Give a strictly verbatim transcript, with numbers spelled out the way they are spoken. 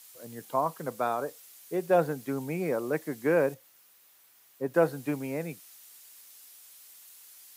and you're talking about it, it doesn't do me a lick of good. It doesn't do me any